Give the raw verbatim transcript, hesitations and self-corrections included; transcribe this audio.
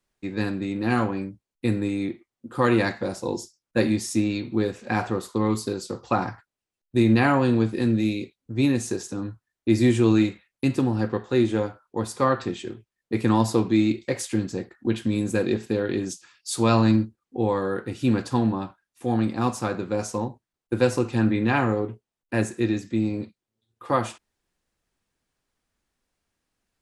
than the narrowing in the cardiac vessels that you see with atherosclerosis or plaque. The narrowing within the venous system is usually intimal hyperplasia or scar tissue. It can also be extrinsic, which means that if there is swelling or a hematoma forming outside the vessel, the vessel can be narrowed as it is being crushed